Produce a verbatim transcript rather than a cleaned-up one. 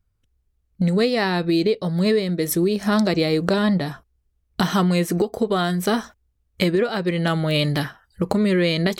niwe yaabaire omwebembezi w'ihanga rya Uganda aha mwezi gw'okubanza ebiro abiri na mwenda rukumi rwenda